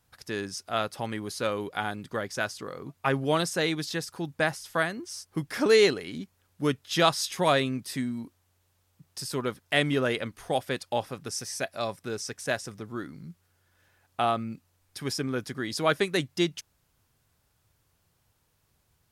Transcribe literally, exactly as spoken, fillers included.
actors, uh, Tommy Wiseau and Greg Sestero. I want to say it was just called Best Friends, who clearly were just trying to to sort of emulate and profit off of the success of the success of The Room, um, to a similar degree. So I think they did